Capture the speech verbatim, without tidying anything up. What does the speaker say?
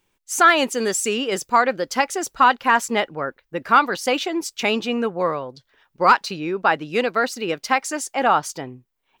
Science in the Sea is part of the Texas Podcast Network, the conversations changing the world. Brought to you by the University of Texas at Austin.